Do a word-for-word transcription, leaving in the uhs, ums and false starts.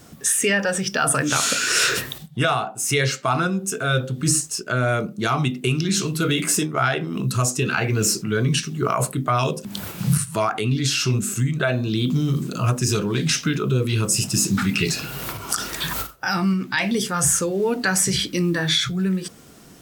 sehr, dass ich da sein darf. Ja, sehr spannend. Du bist äh, ja mit Englisch unterwegs in Weiden und hast dir ein eigenes Learning-Studio aufgebaut. War Englisch schon früh in deinem Leben, hat das eine Rolle gespielt oder wie hat sich das entwickelt? Ähm, eigentlich war es so, dass ich in der Schule mich